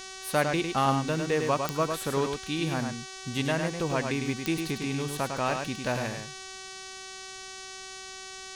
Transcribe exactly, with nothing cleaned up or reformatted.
ਸਾਡੀ ਆਮਦਨ ਦੇ ਵੱਖ-ਵੱਖ ਸਰੋਤ ਕੀ ਹਨ ਜਿਨ੍ਹਾਂ ਨੇ ਤੁਹਾਡੀ ਵਿੱਤੀ ਸਥਿਤੀ ਨੂੰ ਸਾਕਾਰ ਕੀਤਾ ਹੈ?